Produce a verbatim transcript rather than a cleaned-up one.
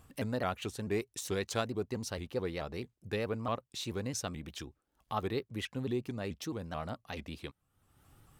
എന്ന രാക്ഷസന്റെ സ്വേച്ഛാധിപത്യം സഹിക്കവയ്യാതെ ദേവന്മാർ ശിവനെ സമീപിച്ചു, അവരെ വിഷ്ണുവിലേക്ക് നയിച്ചുവെന്നാണ് ഐതിഹ്യം.